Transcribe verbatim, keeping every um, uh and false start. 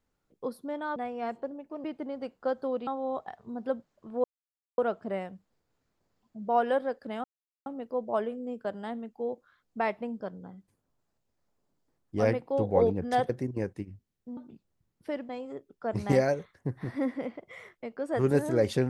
उसमें ना नहीं यार, पर मेरे को भी इतनी दिक्कत हो रही है ना, वो मतलब वो, वो रख रहे हैं, बॉलर रख रहे हैं, और मेरे को बॉलिंग नहीं करना है, मेरे को बैटिंग करना है। और यार मेरे को तो बॉलिंग अच्छी ओपनर करती नहीं आती। फिर नहीं करना है। यार मेरे को सच तूने में। सिलेक्शन